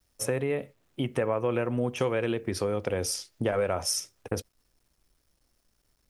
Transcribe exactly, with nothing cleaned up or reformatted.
serie y te va a doler mucho ver el episodio tres. Ya verás.